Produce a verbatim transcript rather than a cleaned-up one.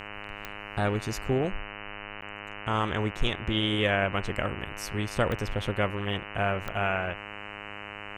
uh, which is cool. Um, and we can't be uh, a bunch of governments. We start with the special government of uh,